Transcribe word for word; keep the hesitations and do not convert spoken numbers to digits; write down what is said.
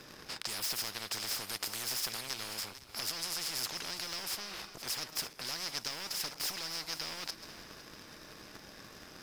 Die erste Frage natürlich vorweg, wie ist es denn angelaufen? Aus unserer Sicht ist es gut angelaufen. Es hat lange gedauert, es hat zu lange gedauert.